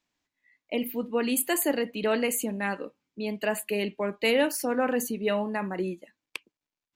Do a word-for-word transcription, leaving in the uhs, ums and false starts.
El futbolista se retiró lesionado, mientras que el portero solo recibió una amarilla.